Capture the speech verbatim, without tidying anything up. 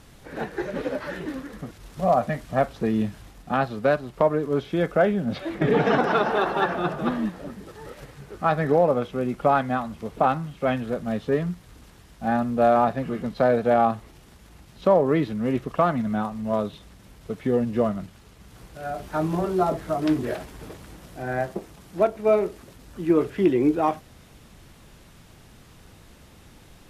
Well, I think perhaps the answer to that is probably it was sheer craziness. I think all of us really climb mountains for fun, strange as that may seem, and uh, I think we can say that our sole reason really for climbing the mountain was for pure enjoyment. Uh, I'm Mohanlal from India. Uh, what were your feelings after